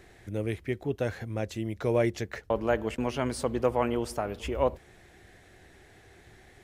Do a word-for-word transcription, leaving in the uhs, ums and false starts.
W Nowych Piekutach Maciej Mikołajczyk. Odległość możemy sobie dowolnie ustawiać i od